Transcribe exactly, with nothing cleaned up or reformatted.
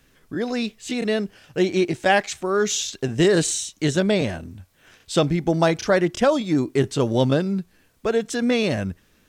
Really, C N N? Facts first, this is a man. Some people might try to tell you it's a woman, but it's a man.